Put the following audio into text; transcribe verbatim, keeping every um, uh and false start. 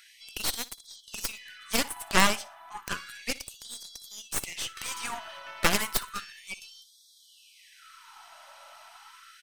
Ich lese jetzt gleich mit Video deinen Zugang.